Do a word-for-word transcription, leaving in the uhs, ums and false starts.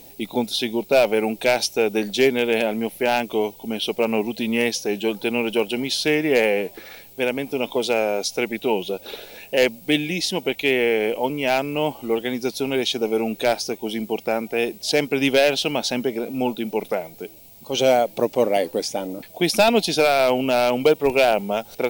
i conti sicurezza, avere un cast del genere al mio fianco come soprano Ruth Iniesta e il tenore Giorgio Misseri è veramente una cosa strepitosa. È bellissimo perché ogni anno l'organizzazione riesce ad avere un cast così importante, sempre diverso ma sempre molto importante. Cosa proporrai quest'anno? Quest'anno ci sarà una, un bel programma tra